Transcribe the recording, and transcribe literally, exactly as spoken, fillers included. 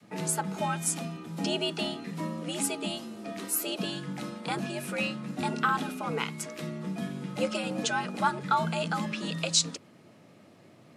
supports D V D, V C D, C D, M P three, and other formats. You can enjoy ten eighty p H D